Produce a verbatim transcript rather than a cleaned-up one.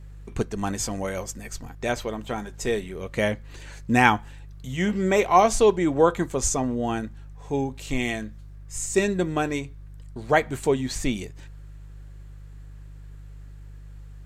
put the money somewhere else next month. That's what I'm trying to tell you, okay? Now, you may also be working for someone who can send the money right before you see it.